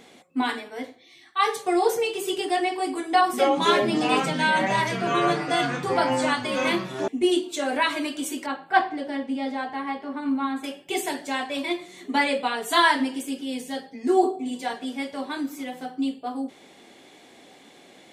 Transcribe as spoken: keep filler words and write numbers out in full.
मान्यवर, आज पड़ोस में किसी के घर में कोई गुंडा उसे मारने के लिए चला आता है तो हम अंदर दुबक जाते हैं। बीच चौराहे में किसी का कत्ल कर दिया जाता है तो हम वहां से खिसक जाते हैं। बड़े बाजार में किसी की इज्जत लूट ली जाती है तो हम सिर्फ अपनी बहू